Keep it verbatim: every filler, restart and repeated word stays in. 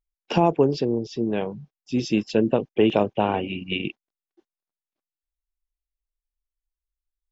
她本性善良，只是長得比較大而已